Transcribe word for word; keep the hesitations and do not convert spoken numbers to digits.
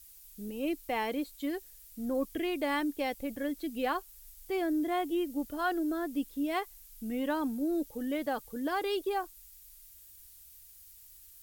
में पेरिस च Notre Dame cathedral च गेआ ते अंदरै गी गुफानुमा दिक्खियै मेरा मूंह् खु'ल्ले दा खु'ल्ला रेही गेआ।